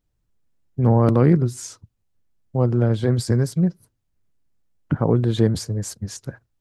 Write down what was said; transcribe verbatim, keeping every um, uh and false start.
نوا لايلز ولا جيمس نيسميث؟ هقول جيمس نيسميث ده.